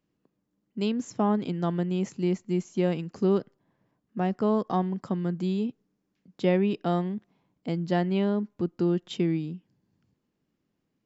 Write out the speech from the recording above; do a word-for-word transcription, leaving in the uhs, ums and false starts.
names found in nominees' list this year include Michael Olcomendy Jerry Ng and Janil Puthucheary